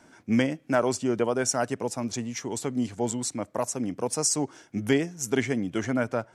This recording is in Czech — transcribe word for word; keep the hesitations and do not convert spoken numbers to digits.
My, na rozdíl devadesát procent řidičů osobních vozů, jsme v pracovním procesu, vy zdržení doženete